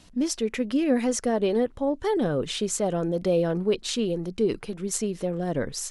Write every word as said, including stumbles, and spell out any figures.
"Mister Tregear has got in at Polpenno," she said on the day on which she and the Duke had received their letters.